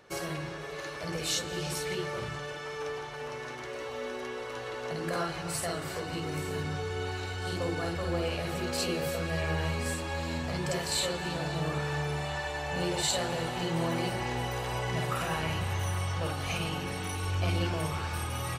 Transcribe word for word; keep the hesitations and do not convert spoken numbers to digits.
And they shall be his people. And God himself will be with them. He will wipe away every tear from their eyes, and death shall be no more. Neither shall there be mourning, nor crying, nor pain any more.